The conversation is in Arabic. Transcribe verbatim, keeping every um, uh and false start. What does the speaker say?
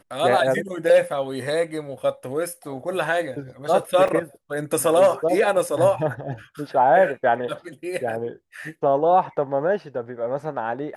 اه لا، يعني عايزينه يدافع ويهاجم وخط وسط وكل حاجه يا باشا، بالظبط اتصرف. كده. انت صلاح بالظبط. ايه؟ انا صلاح. مش عارف يعني. اعمل ايه يعني؟ يعني صلاح، طب ما ماشي، ده بيبقى مثلا عليه